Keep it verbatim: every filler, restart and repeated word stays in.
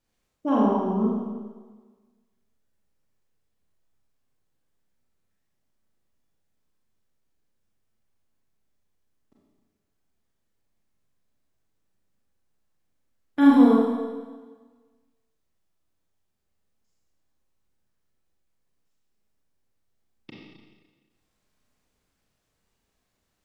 หรออ่าฮะ